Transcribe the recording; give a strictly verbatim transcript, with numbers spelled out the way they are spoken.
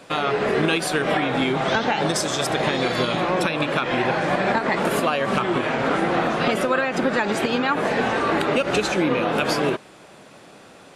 Uh, nicer preview. Okay. And this is just the kind of the tiny copy, the, okay. the flyer copy. Okay, so what do I have to put down? Just the email? Yep, just your email, absolutely.